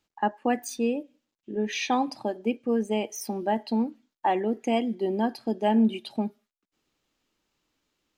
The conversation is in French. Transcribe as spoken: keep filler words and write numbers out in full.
À Poitiers, le chantre déposait son bâton à l'autel de Notre-Dame du Tron.